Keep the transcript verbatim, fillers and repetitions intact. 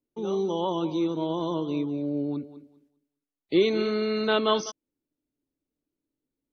الله راغبون إنما